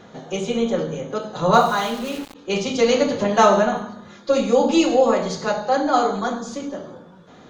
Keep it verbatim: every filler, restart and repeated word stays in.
AC नहीं चलती है, तो हवा आएंगी, एसी चलेगा तो ठंडा होगा ना। तो योगी वो है जिसका तन और मन शीतल हो,